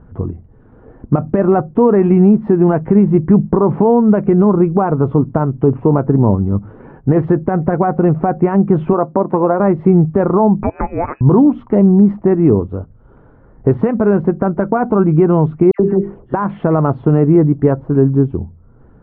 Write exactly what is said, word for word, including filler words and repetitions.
ma per l'attore è l'inizio di una crisi più profonda che non riguarda soltanto il suo matrimonio. Nel settantaquattro infatti anche il suo rapporto con la Rai si interrompe brusca e misteriosa. E sempre nel settantaquattro gli chiedono scherzi, lascia la massoneria di Piazza del Gesù.